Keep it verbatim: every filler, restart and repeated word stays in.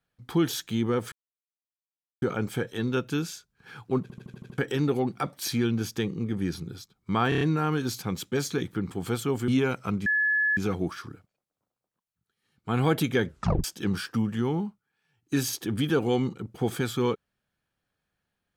Impulsgeber für ein verändertes und Veränderung abzielendes Denken gewesen ist. Mein Name ist Hans Bessler, ich bin Professor für hier an dieser Hochschule. Mein heutiger Gast im Studio ist wiederum Professor